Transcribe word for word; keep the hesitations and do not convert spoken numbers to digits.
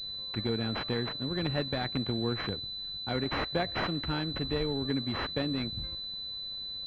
to go downstairs. Then we're going to head back into worship. I would expect some time today where we're going to be spending